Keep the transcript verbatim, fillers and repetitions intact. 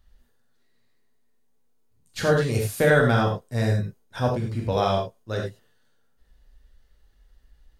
charging a fair amount and helping people out. Like,